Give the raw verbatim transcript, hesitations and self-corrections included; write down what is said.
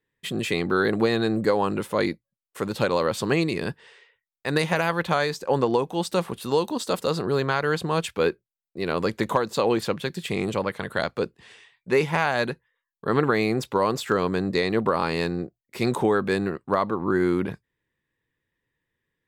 Chamber and win and go on to fight for the title at WrestleMania. And they had advertised on the local stuff, which the local stuff doesn't really matter as much, but, you know, like the card's always subject to change, all that kind of crap. But they had Roman Reigns, Braun Strowman, Daniel Bryan, King Corbin, Robert Roode,